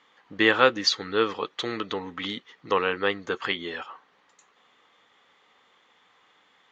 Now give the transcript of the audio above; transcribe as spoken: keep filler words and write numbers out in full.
Bérard et son œuvre tombent dans l'oubli dans l'Allemagne d'après-guerre.